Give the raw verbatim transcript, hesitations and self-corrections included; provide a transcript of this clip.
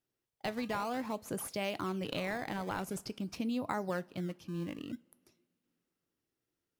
Every dollar helps us stay on the air and allows us to continue our work in the community.